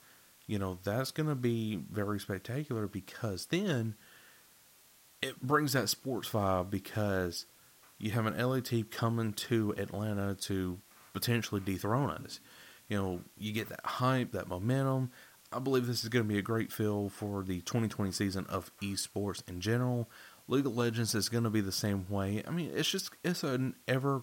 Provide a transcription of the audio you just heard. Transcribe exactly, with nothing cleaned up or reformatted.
you know, that's going to be very spectacular, because then it brings that sports vibe, because you have an L A team coming to Atlanta to potentially dethrone us. You know, you get that hype, that momentum. I believe this is going to be a great feel for the twenty twenty season of esports in general. League of Legends is going to be the same way. I mean, it's just, it's an ever